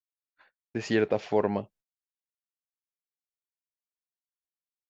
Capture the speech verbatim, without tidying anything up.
de cierta forma.